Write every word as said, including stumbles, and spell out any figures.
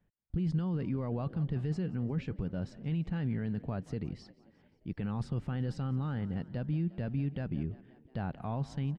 Please know that you are welcome to visit and worship with us anytime you're in the Quad Cities. You can also find us online at w w w dot all saint